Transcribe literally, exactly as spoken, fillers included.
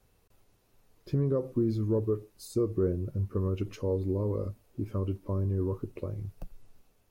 Teaming up with Robert Zubrin and promoter Charles Lauer, he founded Pioneer Rocketplane.